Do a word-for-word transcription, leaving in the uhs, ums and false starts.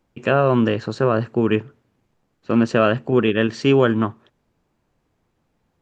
donde eso se va a descubrir, donde se va a descubrir el sí o el no.